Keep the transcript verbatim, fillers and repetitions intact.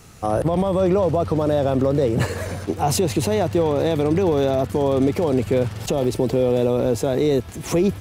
Vad man var glad att bara komma ner en blondin. Alltså jag skulle säga att jag, även om då att vara mekaniker, servicemontör eller så här, är ett skit